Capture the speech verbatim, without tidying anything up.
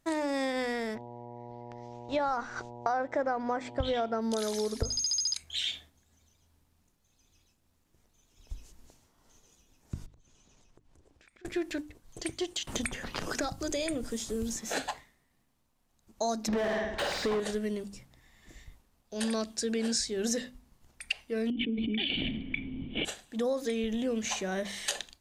Ya arkadan başka bir adam bana vurdu. Çok tatlı değil mi kuşların sesi? Hadi be. Sıyırdı benimki. Onun attığı beni sıyırdı. Yani çok iyi. Bir de o zehirliyormuş ya.